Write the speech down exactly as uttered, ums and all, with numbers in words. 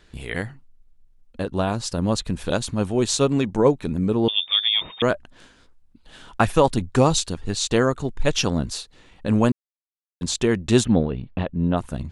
Here? At last, I must confess, my voice suddenly broke in the middle of a threat. I felt a gust of hysterical petulance, and went and stared dismally at nothing.